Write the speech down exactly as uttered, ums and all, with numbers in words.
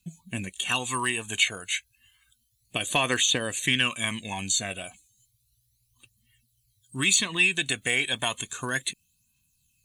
and the Calvary of the Church by Father Serafino M. Lanzetta. Recently, the debate about the correct